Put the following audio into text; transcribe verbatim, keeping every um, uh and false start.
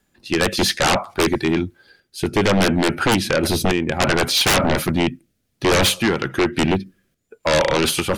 de er rigtig skarpe begge dele. Så det der med, med pris er altså sådan en, jeg har det rigtig svært med, fordi det er også dyrt at købe billigt. Og, og hvis du så